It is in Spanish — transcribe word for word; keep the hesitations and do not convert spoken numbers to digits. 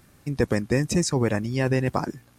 Independencia y soberanía de Nepal.